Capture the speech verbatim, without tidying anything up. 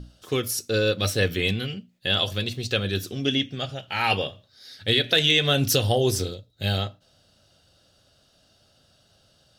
kurz äh, was erwähnen, ja, auch wenn ich mich damit jetzt unbeliebt mache, aber ich habe da hier jemanden zu Hause, ja.